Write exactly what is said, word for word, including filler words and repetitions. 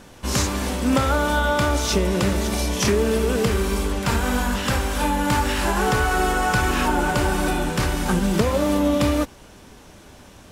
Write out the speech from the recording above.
Much is true.